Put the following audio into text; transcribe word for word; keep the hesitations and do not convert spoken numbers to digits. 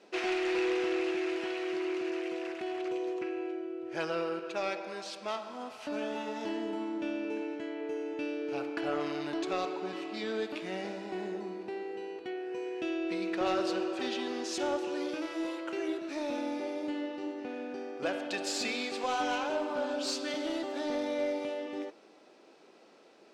Hello, darkness, my friend. I've come to talk with you again, because a vision softly creeping left its seeds while I was sleeping.